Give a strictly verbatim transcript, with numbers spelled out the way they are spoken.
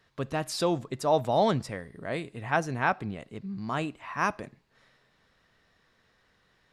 But that's so, it's all voluntary, right? It hasn't happened yet. It might happen.